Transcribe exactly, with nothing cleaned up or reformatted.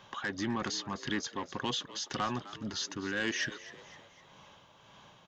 Необходимо рассмотреть вопрос о странах, предоставляющих